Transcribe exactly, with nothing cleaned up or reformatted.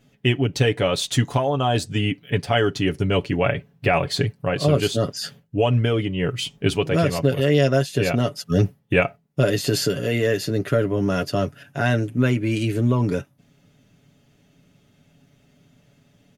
it would take us to colonize the entirety of the Milky Way galaxy, right? So oh, just nuts. one million years is what they that's came up n- with. Yeah, that's just yeah. nuts, man. Yeah. But it's just, uh, yeah, it's an incredible amount of time, and maybe even longer.